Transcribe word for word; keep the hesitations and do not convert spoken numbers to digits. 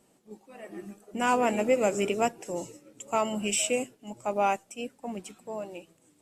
n'abana be babiri bato twamuhishe mu kabati ko mu gikoni